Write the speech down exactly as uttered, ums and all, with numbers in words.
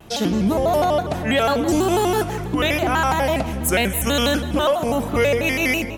承诺让我为爱再次后悔。